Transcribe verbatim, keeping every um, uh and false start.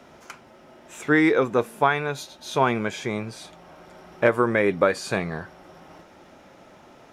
Three of the finest sewing machines ever made by Singer.